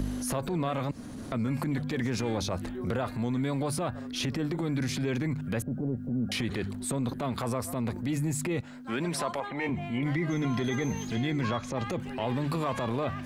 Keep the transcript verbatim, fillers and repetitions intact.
сатуу нарыгында мүмкүндүктөргө жол ачат. Бирок мунумен коса шетелдик өндүрүүчүлөрдүн бәсекелестигин күчөйтөт. Сондуктан казакстандык бизнеске өнүм сапасы менен эмгек өнүмдүүлүгүн үнөмү жаксартып, алдыңкы катарлы